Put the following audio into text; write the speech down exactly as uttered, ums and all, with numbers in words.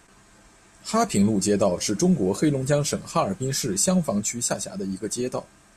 哈平路街道是中国黑龙江省哈尔滨市香坊区下辖的一个街道。